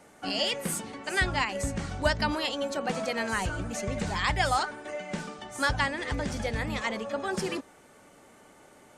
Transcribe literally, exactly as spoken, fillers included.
Eits, tenang guys. Buat kamu yang ingin coba jajanan lain, di sini juga ada loh. Makanan atau jajanan yang ada di Kebon Sirih